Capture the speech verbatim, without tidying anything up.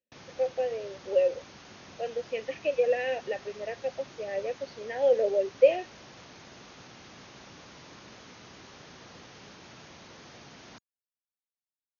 capa de huevo. Cuando sientas que ya la, la primera capa se haya cocinado, lo volteas.